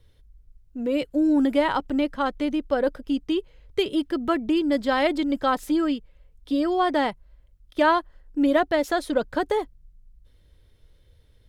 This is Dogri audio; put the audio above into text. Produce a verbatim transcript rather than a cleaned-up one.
में हून गै अपने खाते दी परख कीती ते इक बड्डी नजायज निकासी होई। केह् होआ दा ऐ? क्या मेरा पैसा सुरक्खत ऐ?